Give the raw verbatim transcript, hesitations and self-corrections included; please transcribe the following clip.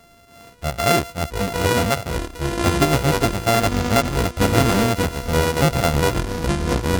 Natürlich nicht, dass ich sage, dass es nicht ist.